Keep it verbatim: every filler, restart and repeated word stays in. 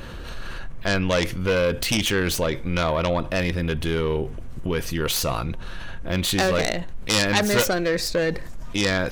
And like the teacher's like, no, I don't want anything to do with your son. And she's okay. like, and I misunderstood. So, yeah,